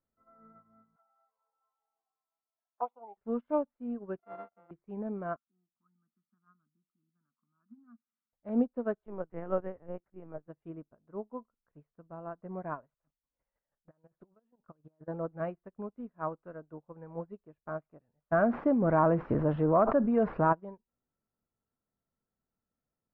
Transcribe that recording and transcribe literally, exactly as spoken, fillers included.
Poštovani slušalci, uvečerašnjim visinama u kojima će sa vama biti Ivana Komadina, emitovat ćemo delove rekvijema za Filipa drugog. Cristobala de Moralesa. Danas uvažen kao jedan od najistaknutijih autora duhovne muzike španske renesanse, Morales je za života bio slavljen